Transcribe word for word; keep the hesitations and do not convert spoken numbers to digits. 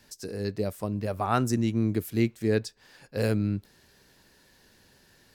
der von der Wahnsinnigen gepflegt wird. Ähm,